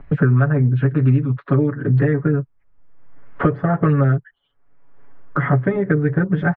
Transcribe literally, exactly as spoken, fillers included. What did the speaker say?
في المنهج بشكل جديد والتطور الإبداعي وكده. فبصراحة كنا حرفيا كانت ذكريات مش أحسن